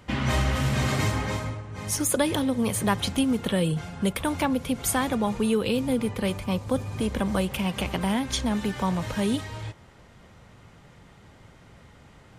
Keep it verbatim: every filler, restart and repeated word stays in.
สุดท้ายเอาลงเนี่ยสดับจิตติมิตรีในขนมกรรมวิธีซ้ายระบบ วี โอ เอ ในดิตรีไงพุทธตีประใบแขกกระดาษชนำปีปอมาเพย์